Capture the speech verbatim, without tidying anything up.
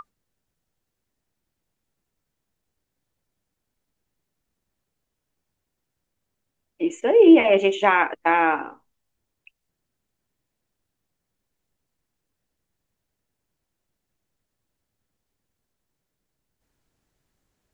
Isso aí, aí a gente já, já...